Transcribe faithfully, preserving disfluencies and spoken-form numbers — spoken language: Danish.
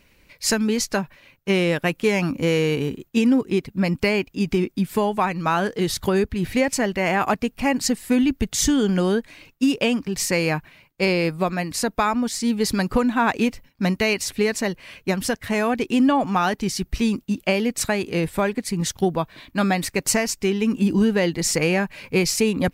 så mister øh, regeringen øh, endnu et mandat i det i forvejen meget øh, skrøbelige flertal, der er. Og det kan selvfølgelig betyde noget i enkeltsager, øh, hvor man så bare må sige, hvis man kun har et mandats flertal, jamen så kræver det enormt meget disciplin i alle tre øh, folketingsgrupper, når man skal tage stilling i udvalgte sager. Øh, senior